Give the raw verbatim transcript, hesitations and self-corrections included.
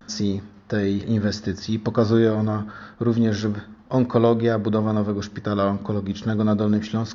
tej inwestycji. Pokazuje ona również, że onkologia, budowa nowego szpitala onkologicznego na Dolnym Śląsku